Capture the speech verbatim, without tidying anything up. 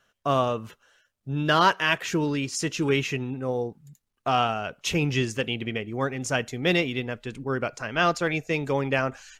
of not actually situational uh changes that need to be made. You weren't inside two minute. You didn't have to worry about timeouts or anything going down.